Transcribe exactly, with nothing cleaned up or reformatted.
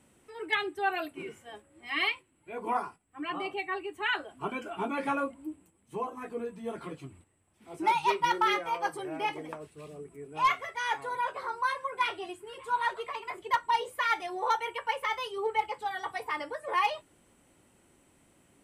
তোর গান চড়াল কি হ্যাঁ এ ঘোড়া আমরা দেখে কাল কি ছাল हमें हमें কাল जोर ना করে দিয়ার खड़े छुन नहीं एक बात है सुन देख ले चोरल की एक का चोरल के हमार मुर्गा गेलिस नी चोरल की खाई के कितना पैसा दे वो बेर के पैसा दे यू बेर के चोरल पैसा दे बुझ भाई